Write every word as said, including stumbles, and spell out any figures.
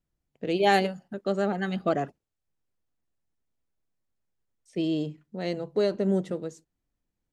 Pero ya las cosas van a mejorar. Sí, bueno, cuídate mucho, pues.